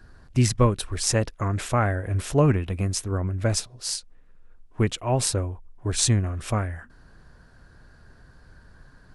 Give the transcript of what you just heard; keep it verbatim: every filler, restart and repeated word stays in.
These boats were set on fire and floated against the Roman vessels, which also were soon on fire.